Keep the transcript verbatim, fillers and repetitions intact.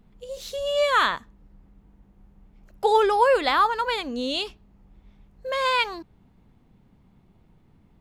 ไอ้เหี้ยกูรู้อยู่แล้วมันต้องเป็นอย่างนี้แม่ง